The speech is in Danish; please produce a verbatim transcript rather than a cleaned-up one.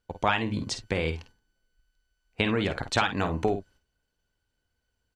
og brændevin tilbage. Henry og kaptajnen ovenpå